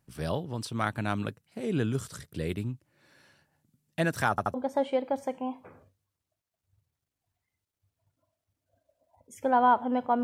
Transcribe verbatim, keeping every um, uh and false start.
Wel, want ze maken namelijk hele luchtige kleding. En het gaat... share कर सकें इसके अलावा आप हमें